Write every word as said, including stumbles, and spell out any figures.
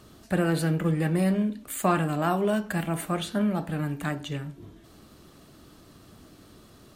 per a desenrotllament fora de l'aula que reforcen l'aprenentatge.